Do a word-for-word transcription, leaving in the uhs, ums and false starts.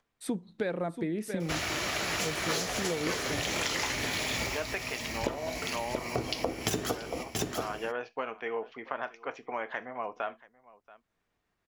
súper rapidísimo. No sé si lo viste. Fíjate que no, no, no. Ah, ya ves, bueno, te digo, fui fanático así como de Jaime Maussan.